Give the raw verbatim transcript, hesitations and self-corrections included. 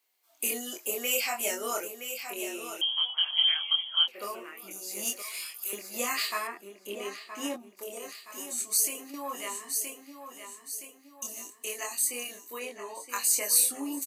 Él, él es aviador, él es aviador. Y él viaja en el tiempo con su señora y él hace el vuelo hacia su